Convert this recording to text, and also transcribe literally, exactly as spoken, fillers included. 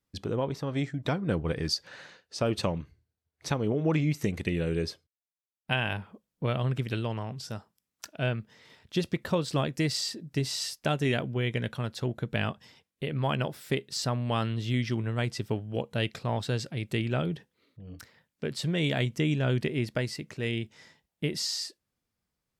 but there might be some of you who don't know what it is. So, Tom, tell me, what, what do you think a deload is? Ah, well, I'm going to give you the long answer. Um, just because, like, this this study that we're going to kind of talk about, it might not fit someone's usual narrative of what they class as a deload. Mm. But to me, a deload is basically, it's